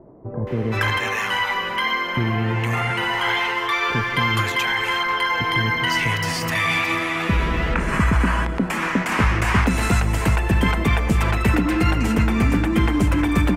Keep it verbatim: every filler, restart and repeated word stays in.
कहते रहो कि this journey is here to stay.